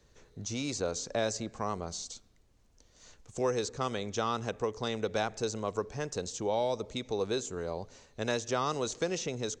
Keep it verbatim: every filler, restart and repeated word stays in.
Jesus, as he promised. Before his coming, John had proclaimed a baptism of repentance to all the people of Israel, and as John was finishing his